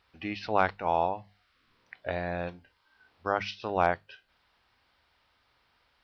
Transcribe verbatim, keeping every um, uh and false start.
deselect all, and brush select